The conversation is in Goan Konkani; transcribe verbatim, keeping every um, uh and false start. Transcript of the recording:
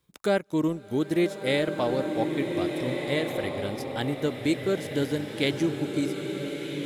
उपकार करून Godrej air power pocket bathroom air fragrance आनी the bakers dozen cashew cookies